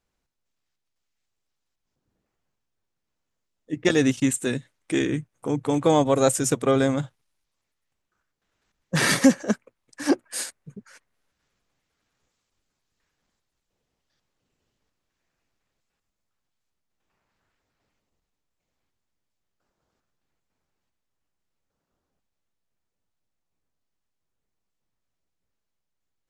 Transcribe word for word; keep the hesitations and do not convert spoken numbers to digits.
¿Y qué le dijiste? ¿Qué, cómo, cómo, cómo abordaste ese problema?